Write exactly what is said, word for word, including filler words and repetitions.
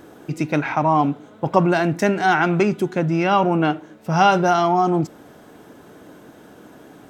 بيتك الحرام وقبل أن تنأى عن بيتك ديارنا، فهذا أوان